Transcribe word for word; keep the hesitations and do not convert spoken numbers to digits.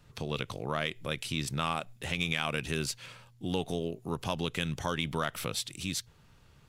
political, right? Like, he's not hanging out at his local Republican Party breakfast. He's